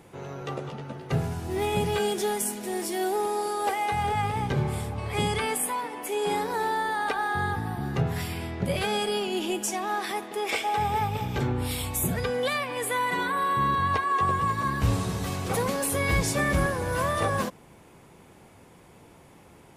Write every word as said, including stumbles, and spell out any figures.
मेरी जस्तजू है मेरे साथिया, तेरी ही चाहत है सुन ले जरा, तुमसे शुरू